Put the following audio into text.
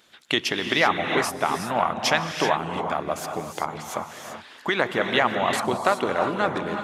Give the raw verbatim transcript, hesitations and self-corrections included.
che celebriamo quest'anno a cento anni dalla scomparsa. Quella che abbiamo ascoltato era una delle